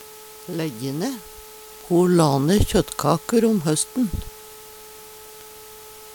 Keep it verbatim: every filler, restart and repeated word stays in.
Leggende, polane kjøttkaker om høsten.